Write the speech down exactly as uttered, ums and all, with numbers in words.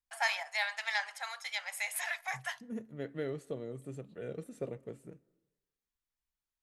Lo sabía, realmente me lo han dicho mucho y ya me sé esa respuesta. Me, me gustó, me gusta esa, me gusta esa respuesta.